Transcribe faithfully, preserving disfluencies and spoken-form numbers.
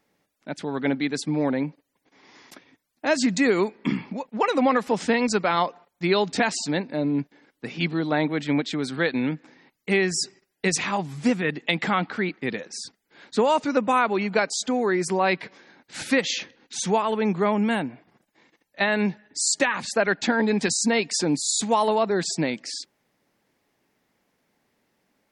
That's where we're going to be this morning. As you do, one of the wonderful things about the Old Testament and the Hebrew language in which it was written is, is how vivid and concrete it is. So all through the Bible, you've got stories like fish swallowing grown men, and staffs that are turned into snakes and swallow other snakes.